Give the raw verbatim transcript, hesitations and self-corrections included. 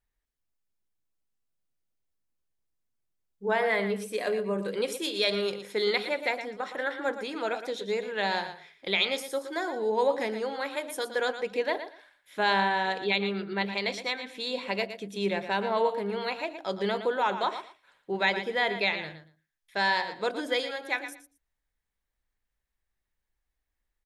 وانا نفسي قوي برضو، نفسي يعني في الناحية بتاعت البحر الاحمر دي ما روحتش غير آه، العين السخنة، وهو كان يوم واحد صد رد كده. ف يعني ما لحقناش نعمل فيه حاجات كتيرة، فاهمة؟ هو كان يوم واحد قضيناه كله على البحر، وبعد كده رجعنا. فبرضو زي ما انت عملتي.